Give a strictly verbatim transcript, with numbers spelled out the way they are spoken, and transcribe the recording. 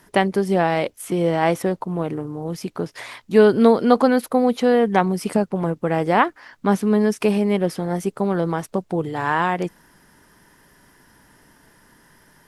tanto se da, se da eso de como de los músicos. Yo no, no conozco mucho de la música como de por allá, más o menos qué géneros son así como los más populares.